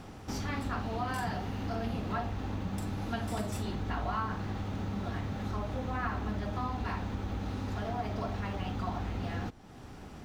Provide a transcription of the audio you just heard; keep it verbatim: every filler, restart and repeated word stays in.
ใช่ค่ะเพราะว่าเออเห็นว่ามันควรฉีดแต่ว่าเหมือนเขาพูดว่ามันจะต้องแบบเขาเรียกว่าอะไรตรวจภายในก่อนอันเนี้ย